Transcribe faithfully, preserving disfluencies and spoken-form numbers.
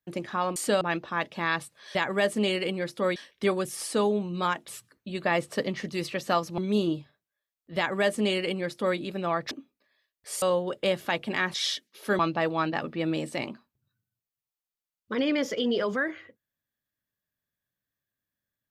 and column so my podcast that resonated in your story. There was so much, you guys, to introduce yourselves. Me, that resonated in your story, even though our. So if I can ask for one by one, that would be amazing. My name is Amy Over.